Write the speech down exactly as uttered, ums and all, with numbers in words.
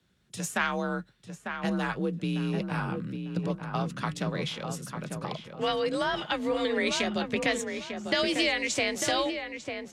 to sour, to sour, and that would be um, the book of cocktail ratios is what it's called. Well, we love a Ruhlman ratio book because it's so easy to understand, so